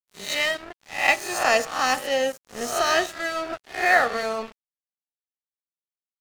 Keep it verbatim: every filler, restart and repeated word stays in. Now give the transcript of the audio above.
gym, exercise classes, massage room, prayer room,